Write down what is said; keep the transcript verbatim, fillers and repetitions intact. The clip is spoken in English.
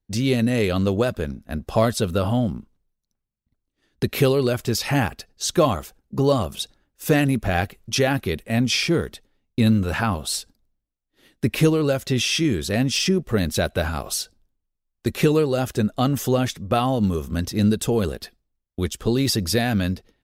D N A on the weapon and parts of the home. The killer left his hat, scarf, gloves, fanny pack, jacket, and shirt in the house. The killer left his shoes and shoe prints at the house. The killer left an unflushed bowel movement in the toilet, which police examined